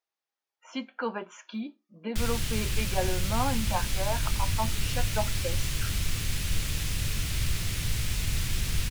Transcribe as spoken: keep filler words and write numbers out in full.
Sitkovetsky développait également une carrière en tant que chef d'orchestre.